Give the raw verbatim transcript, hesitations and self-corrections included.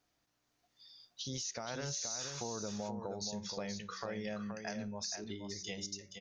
His guidance for the Mongols inflamed Korean animosity against him.